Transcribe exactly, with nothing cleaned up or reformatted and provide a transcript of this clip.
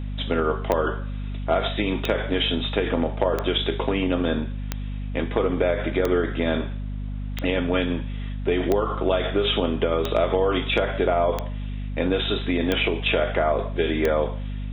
transmitter apart. I've seen technicians take them apart just to clean them and, and put them back together again. And when they work like this one does, I've already checked it out, and this is the initial checkout video.